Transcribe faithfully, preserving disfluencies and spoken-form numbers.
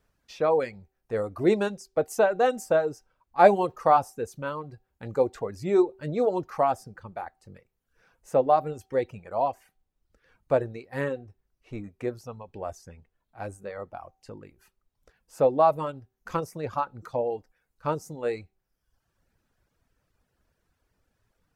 showing their agreement, but then says, I won't cross this mound and go towards you, and you won't cross and come back to me. So Lavan is breaking it off, but in the end, he gives them a blessing as they're about to leave. So Lavan, constantly hot and cold, constantly